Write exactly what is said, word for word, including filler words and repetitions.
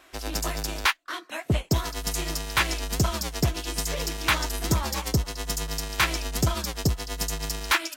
She's working, I'm perfect. One, two, three, four. Let me hear you scream if you want some more. Like three, four, three,